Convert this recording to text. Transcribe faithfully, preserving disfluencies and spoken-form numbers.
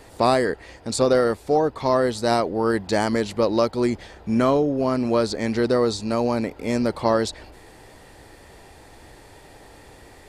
fire. And so there are four cars that were damaged, but luckily no one was injured. There was no one in the cars.